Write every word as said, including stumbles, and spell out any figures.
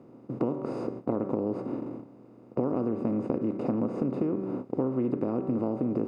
books, articles, or other things that you can listen to or read about involving Disney